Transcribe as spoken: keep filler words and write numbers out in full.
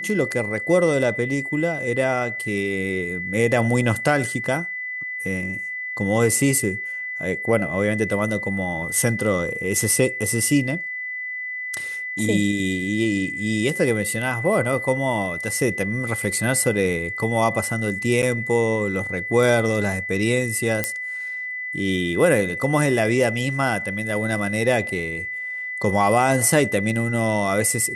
Y lo que recuerdo de la película era que era muy nostálgica, eh, como vos decís, eh, eh, bueno, obviamente tomando como centro ese, ce- ese cine. Sí, Y, y- y esto que mencionabas vos, ¿no? Cómo te hace también reflexionar sobre cómo va pasando el tiempo, los recuerdos, las experiencias. Y bueno, el- cómo es la vida misma también de alguna manera que como avanza y también uno a veces